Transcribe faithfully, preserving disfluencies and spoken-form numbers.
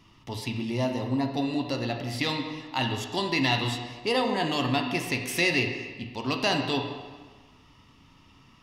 Posibilidad de una conmuta de la prisión a los condenados era una norma que se excede y por lo tanto